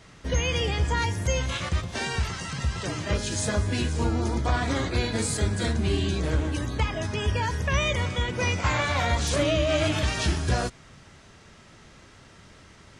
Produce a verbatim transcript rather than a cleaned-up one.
Don't let yourself be fooled by her innocent demeanor. You'd better be afraid of the great Ashley.